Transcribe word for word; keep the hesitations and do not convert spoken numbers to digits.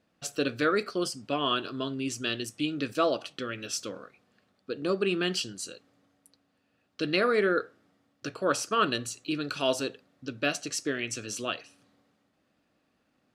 that a very close bond among these men is being developed during this story, but nobody mentions it. The narrator, the correspondent, even calls it the best experience of his life.